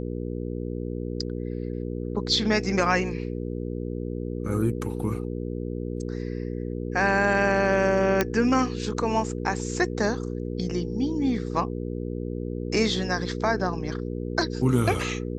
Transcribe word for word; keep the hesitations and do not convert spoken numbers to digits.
Faut que tu m'aides, Ibrahim. Ah oui, pourquoi? Euh, demain, je commence à sept heures. Il est minuit vingt et je n'arrive pas à dormir. Oula.